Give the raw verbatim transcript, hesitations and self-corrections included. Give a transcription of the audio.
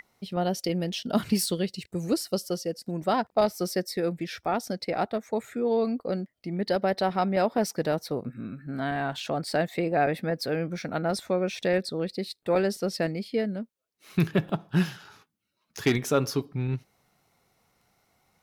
war das den Menschen auch nicht so richtig bewusst, was das jetzt nun war. War es das jetzt hier irgendwie Spaß, eine Theatervorführung? Und die Mitarbeiter haben ja auch erst gedacht so, hm, naja, Schornsteinfeger habe ich mir jetzt irgendwie ein bisschen anders vorgestellt. So richtig doll ist das ja nicht hier, ne? Trainingsanzug, hm.